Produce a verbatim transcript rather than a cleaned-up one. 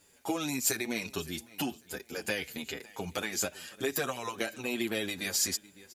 con l'inserimento di tutte le tecniche, compresa l'eterologa, nei livelli di assistenza.